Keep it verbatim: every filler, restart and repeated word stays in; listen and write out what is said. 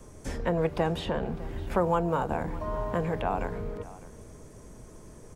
and redemption for one mother and her daughter.